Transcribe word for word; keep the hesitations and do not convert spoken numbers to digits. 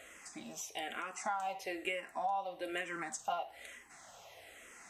And I try to get all of the measurements up